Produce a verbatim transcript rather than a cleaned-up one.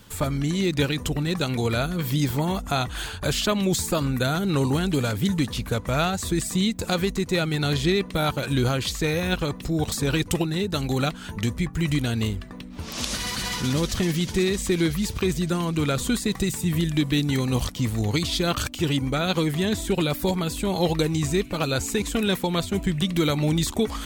Famille des retournés d'Angola vivant à Chamoussanda, non loin de la ville de Chikapa. Ce site avait été aménagé par le H C R pour ces retournés d'Angola depuis plus d'une année. Notre invité, c'est le vice-président de la société civile de Beni au Nord Kivu. Richard Kirimba revient sur la formation organisée par la section de l'information publique de la MONUSCO